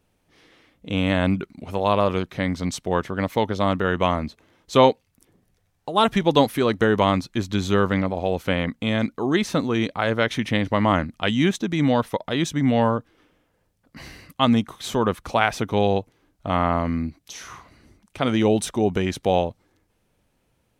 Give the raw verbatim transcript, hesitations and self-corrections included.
And with a lot of other kings in sports, we're going to focus on Barry Bonds. So a lot of people don't feel like Barry Bonds is deserving of the Hall of Fame. And recently, I have actually changed my mind. I used to be more, fo- I used to be more on the sort of classical, um, kind of the old school baseball